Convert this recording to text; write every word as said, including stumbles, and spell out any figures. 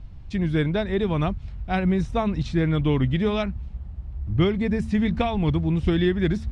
Çin üzerinden Erivan'a, Ermenistan içlerine doğru gidiyorlar. Bölgede sivil kalmadı, bunu söyleyebiliriz.